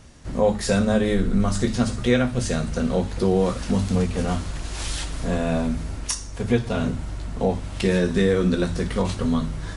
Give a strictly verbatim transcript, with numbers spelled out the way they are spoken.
Och sen är det ju, man ska ju transportera patienten och då måste man ju kunna eh, förflytta den. Och eh, det underlättar klart om man